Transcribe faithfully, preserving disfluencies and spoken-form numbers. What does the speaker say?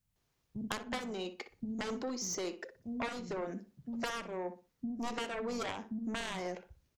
Arbennig, mae'n bwysig, oeddwn, farw, nifer o wyau, maer.